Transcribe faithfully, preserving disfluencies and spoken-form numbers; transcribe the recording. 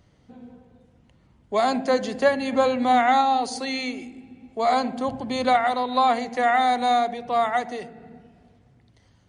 وأن تجتنب المعاصي وأن تقبل على الله تعالى بطاعته